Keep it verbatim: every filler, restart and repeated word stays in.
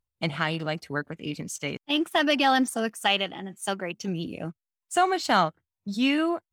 and how you'd like to work with Agent State. Thanks, Abigail. I'm so excited, and it's so great to meet you. So, Michelle, you